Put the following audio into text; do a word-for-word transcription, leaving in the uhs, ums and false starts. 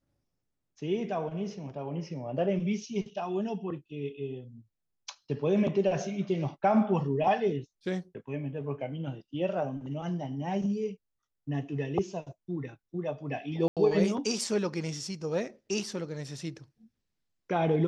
Sí, está buenísimo, está buenísimo. Andar en bici está bueno porque eh, te puedes meter así, viste, en los campos rurales, Sí, te puedes meter por caminos de tierra donde no anda nadie, naturaleza pura, pura, pura. Y lo oh, eh, bueno, eso es lo que necesito, ¿eh? Eso es lo que necesito. claro, y lo